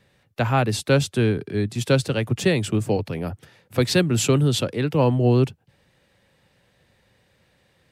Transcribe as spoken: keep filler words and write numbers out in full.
der har det største, øh, de største rekrutteringsudfordringer. For eksempel sundheds- og ældreområdet.